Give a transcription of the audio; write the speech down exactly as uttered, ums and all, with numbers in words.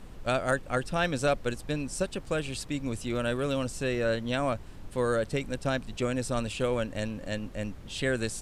Uh, our, our time is up, but it's been such a pleasure speaking with you, and I really want to say uh, Nyawa for uh, taking the time to join us on the show and, and, and, and share this